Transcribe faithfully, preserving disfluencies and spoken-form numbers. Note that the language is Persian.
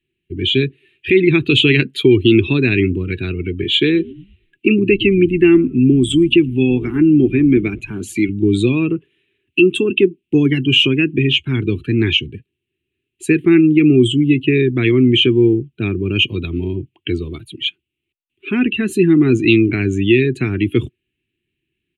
بشه، خیلی حتی شاید توهین‌ها در این باره قراره بشه، این بوده که می‌دیدم موضوعی که واقعاً مهمه و تاثیرگذار اینطور که باید و شاید بهش پرداخته نشده. صرفاً یه موضوعیه که بیان میشه و دربارش آدما قضاوت میشن. هر کسی هم از این قضیه تعریف